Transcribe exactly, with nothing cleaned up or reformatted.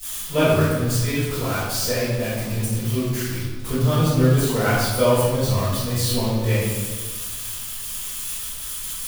Leverett, in a state of collapse, sagged back against the oak tree. Quintana's nervous grasp fell from his arms, and they swung dangling.